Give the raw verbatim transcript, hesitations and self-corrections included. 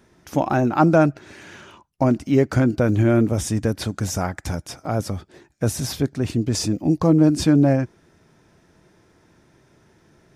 vor allen anderen. Und ihr könnt dann hören, was sie dazu gesagt hat. Also es ist wirklich ein bisschen unkonventionell.